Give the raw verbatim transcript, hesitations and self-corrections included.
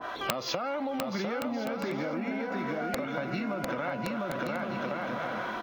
По самому гребню этой горы проходила грань, грань, грань.